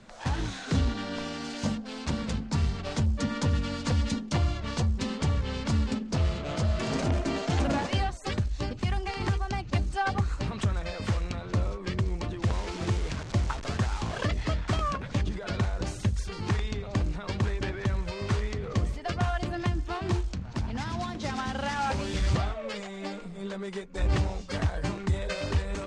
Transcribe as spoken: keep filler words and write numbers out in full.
Let me get that